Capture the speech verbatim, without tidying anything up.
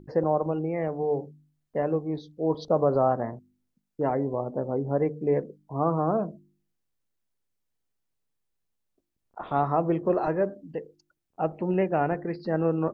ऐसे नॉर्मल नहीं है वो, कह लो कि स्पोर्ट्स का बाजार है। क्या ही बात है भाई, हर एक प्लेयर। हाँ हाँ। हाँ हाँ बिल्कुल। अगर दे- अब तुमने कहा ना क्रिस्टियानो